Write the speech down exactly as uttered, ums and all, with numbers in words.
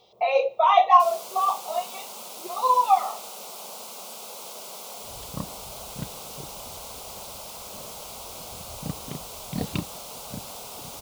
A five dollar small onion cure.